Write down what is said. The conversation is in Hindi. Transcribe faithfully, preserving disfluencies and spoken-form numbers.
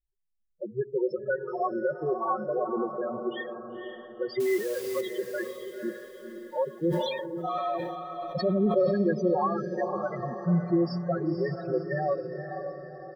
हो सकता है खराब हो जाए तो मान दवा ले लेते हैं कुछ जैसे फर्स्ट एड और कुछ अच्छा नहीं कह रहे हैं जैसे वहाँ क्या पता नहीं केस गाड़ी रेंट लेते हैं और